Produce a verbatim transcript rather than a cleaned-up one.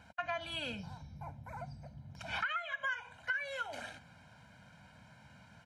Ali. Ai, amor, caiu!